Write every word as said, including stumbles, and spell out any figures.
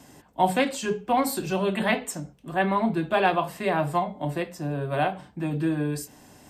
En fait, je pense, je regrette vraiment de ne pas l'avoir fait avant, en fait, euh, voilà, de... de